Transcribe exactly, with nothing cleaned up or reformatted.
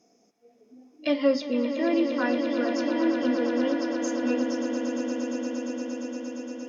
It has been thirty-five presidents in the United States.